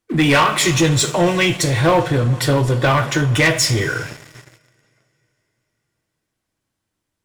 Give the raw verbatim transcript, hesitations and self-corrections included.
The oxygen's only to help him till the doctor gets here.